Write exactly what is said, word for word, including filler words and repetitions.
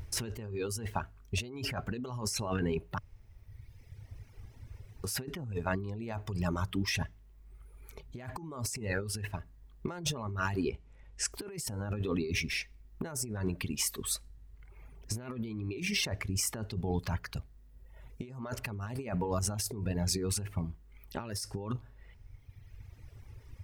svätého Jozefa, ženicha preblahoslavenej Panny. Svätého Evanjelia podľa Matúša. Jakub mal syna Jozefa, manžela Márie, z ktorej sa narodil Ježiš, nazývaný Kristus. S narodením Ježiša Krista to bolo takto. Jeho matka Mária bola zasnúbená s Jozefom, ale skôr